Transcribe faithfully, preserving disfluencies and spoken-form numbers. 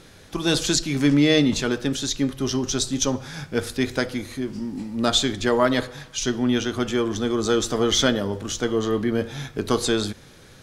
Trudno jest wszystkich wymienić, ale tym wszystkim, którzy uczestniczą w tych takich naszych działaniach, szczególnie jeżeli chodzi o różnego rodzaju stowarzyszenia, oprócz tego, że robimy to, co jest